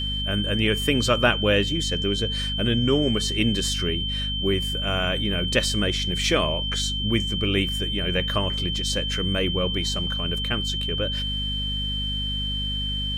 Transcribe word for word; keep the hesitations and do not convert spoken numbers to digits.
And, and you know, things like that, where, as you said, there was a, an enormous industry with, uh, you know, decimation of sharks, with the belief that, you know, their cartilage, et cetera, may well be some kind of cancer cure. But